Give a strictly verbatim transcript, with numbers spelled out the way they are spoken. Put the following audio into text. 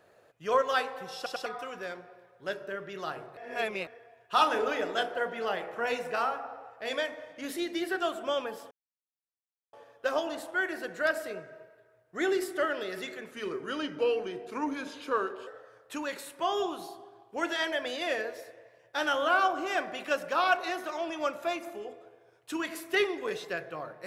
Your light to shine through them. Let there be light. Amen. Hallelujah. Let there be light. Praise God. Amen. You see, these are those moments the Holy Spirit is addressing really sternly, as you can feel it, really boldly through his church to expose where the enemy is and allow him, because God is the only one faithful, to extinguish that dart.